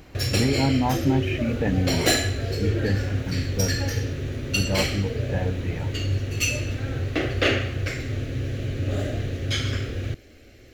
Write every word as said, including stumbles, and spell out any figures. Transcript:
They are not my sheep anymore, he said to himself without nostalgia.